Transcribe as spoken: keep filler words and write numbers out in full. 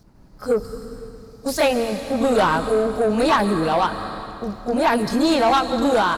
คือกูเซ็งกูเบื่อกูกูไม่อยากอยู่แล้วอ่ะกูกูไม่อยากอยู่ที่นี่แล้วอ่ะกูเบื่อ